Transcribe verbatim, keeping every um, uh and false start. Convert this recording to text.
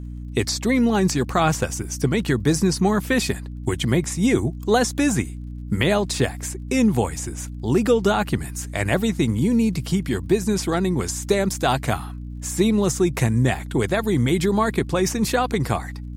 It streamlines your processes to make your business more efficient, which makes you less busy. Mail checks, invoices, legal documents, and everything you need to keep your business running with Stamps dot com. Seamlessly connect with every major marketplace and shopping cart.